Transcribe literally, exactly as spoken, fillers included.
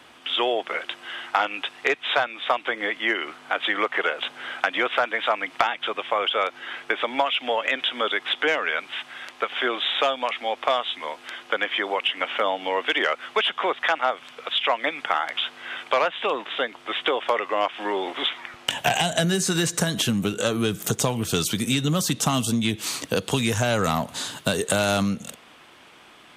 absorb it, and it sends something at you as you look at it, and you're sending something back to the photo. It's a much more intimate experience that feels so much more personal than if you're watching a film or a video, which of course can have a strong impact, but I still think the still photograph rules. And, and there's this tension with, uh, with photographers, because there must be times when you uh, pull your hair out, uh, um,